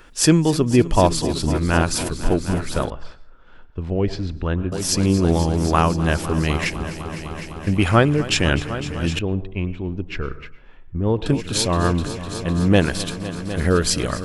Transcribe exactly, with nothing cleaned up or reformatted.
Symbols of the apostles in the Mass for Pope Marcellus. The voices blended, singing along loud in affirmation. And behind their chant, the vigilant angel of the Church, militant, disarmed, and menaced the heresiarch.